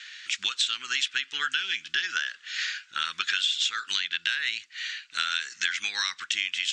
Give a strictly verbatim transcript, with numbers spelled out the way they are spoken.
what some of these people are doing to do that. Uh, because certainly today uh, there's more opportunities